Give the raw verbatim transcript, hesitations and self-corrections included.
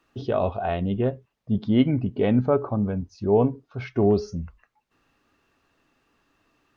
sicher auch einige, die gegen die Genfer Konvention verstoßen.